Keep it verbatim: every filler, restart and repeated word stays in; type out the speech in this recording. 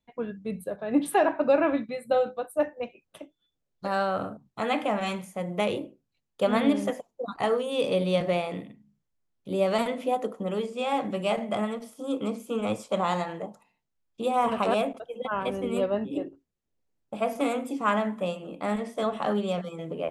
اكل البيتزا، فنفسي اروح اجرب البيتزا والباتزا هناك. اه انا كمان تصدقي، كمان نفسي امم. اسافر قوي اليابان. اليابان فيها تكنولوجيا بجد، انا نفسي نفسي نعيش في العالم ده. فيها انا فعلا حاجات كده بسمع عن تحس ان انت اليابان كده. تحس ان انت في عالم تاني. انا نفسي اروح قوي اليابان بجد.